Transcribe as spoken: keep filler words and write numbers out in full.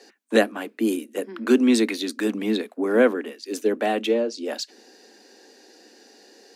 that might be. That mm-hmm. good music is just good music, wherever it is. Is there bad jazz? Yes.